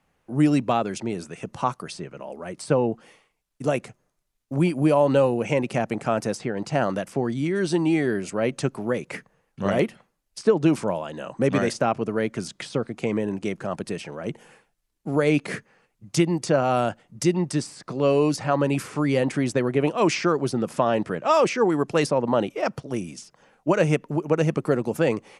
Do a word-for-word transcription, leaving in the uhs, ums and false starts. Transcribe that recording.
really bothers me is the hypocrisy of it all, right? So, like, we we all know a handicapping contest here in town that for years and years, right, took rake, right? right? Still do for all I know. Maybe right. they stopped with the rake because Circa came in and gave competition, right? Rake didn't uh, didn't disclose how many free entries they were giving. Oh, sure, it was in the fine print. Oh, sure, we replaced all the money. Yeah, please. What a hip, what a hypocritical thing.